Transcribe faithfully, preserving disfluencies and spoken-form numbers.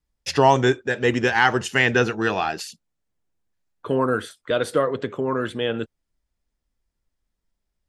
strong that, that maybe the average fan doesn't realize? Corners. Got to start with the corners, man. The